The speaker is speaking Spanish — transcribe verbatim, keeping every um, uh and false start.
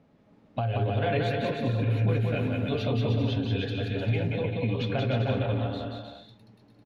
Para lograr esto, refuerzan dos autobuses del estacionamiento y los cargan con armas.